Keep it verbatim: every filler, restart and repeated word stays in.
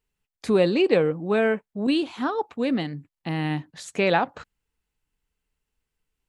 to a leader where we help women uh, scale up